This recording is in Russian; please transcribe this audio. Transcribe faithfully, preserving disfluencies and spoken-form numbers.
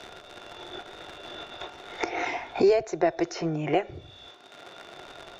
Я тебя починили.